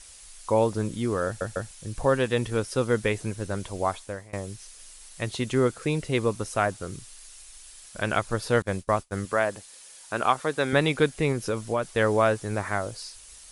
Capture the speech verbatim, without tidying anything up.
gold and ewer, and poured it into a silver basin for them to wash their hands. And she drew a clean table beside them. An upper servant brought them bread, and offered them many good things of what there was in the house.